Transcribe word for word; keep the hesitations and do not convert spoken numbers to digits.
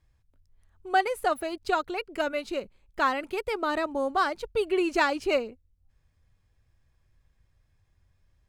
મને સફેદ ચોકલેટ ગમે છે કારણ કે તે મારા મોંમાં જ પીગળી જાય છે.